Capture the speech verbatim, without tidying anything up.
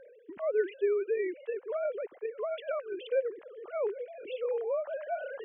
others do, they, they fly like they fly down the stairs.